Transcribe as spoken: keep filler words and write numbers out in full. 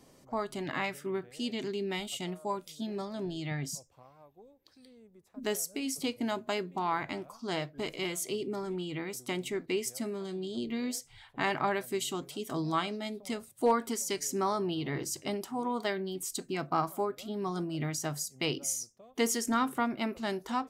important. I've repeatedly mentioned fourteen millimeters. The space taken up by bar and clip is eight millimeters, denture base two millimeters, and artificial teeth alignment to four to six millimeters. In total, there needs to be about fourteen millimeters of space. This is not from implant top